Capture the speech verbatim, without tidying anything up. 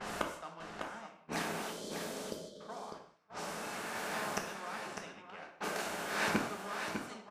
someone dying, cross, and rising again. The rising